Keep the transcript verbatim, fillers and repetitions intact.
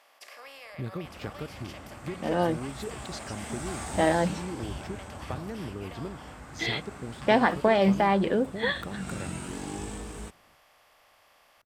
Trời ơi. Trời ơi. Kế hoạch của em xa dữ.